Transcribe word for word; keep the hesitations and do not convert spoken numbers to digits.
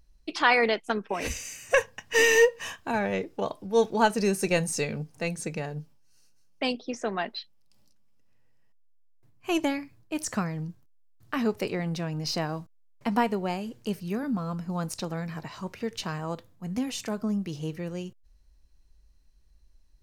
tired at some point. All right. Well, we'll we'll have to do this again soon. Thanks again. Thank you so much. Hey there, it's Karin. I hope that you're enjoying the show. And by the way, if you're a mom who wants to learn how to help your child when they're struggling behaviorally,